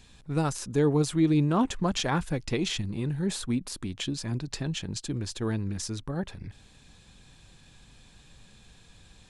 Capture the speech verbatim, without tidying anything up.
Thus there was really not much affectation in her sweet speeches and attentions to Mister and Missus Barton.